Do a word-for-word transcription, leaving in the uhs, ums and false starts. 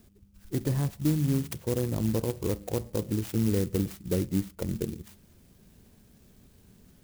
It has been used for a number of record publishing labels by these companies.